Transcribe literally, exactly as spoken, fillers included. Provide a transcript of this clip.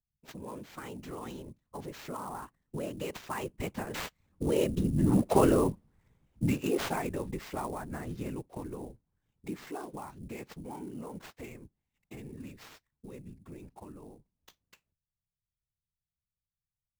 One fine drawing of a flower where get five petals, where be blue color. The inside of the flower na yellow color. The flower gets one long stem and leaves where be green color.